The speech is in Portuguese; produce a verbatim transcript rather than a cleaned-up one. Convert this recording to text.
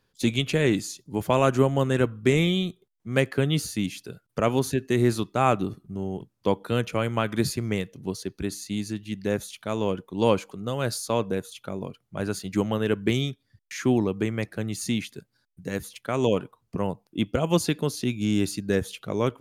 O seguinte é esse, vou falar de uma maneira bem mecanicista. Para você ter resultado no tocante ao emagrecimento, você precisa de déficit calórico. Lógico, não é só déficit calórico, mas assim, de uma maneira bem chula, bem mecanicista, déficit calórico, pronto. E para você conseguir esse déficit calórico,